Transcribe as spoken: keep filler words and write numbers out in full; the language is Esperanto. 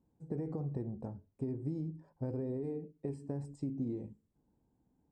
Tre kontenta, ke vi ree estas ĉi tie.